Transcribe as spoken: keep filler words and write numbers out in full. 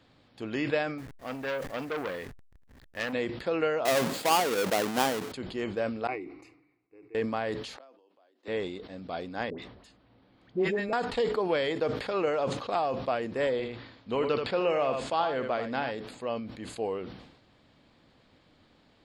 to lead them on their on the way, and a pillar of fire by night to give them light, that they might travel by day and by night. He did not take away the pillar of cloud by day, nor the pillar of fire by night from before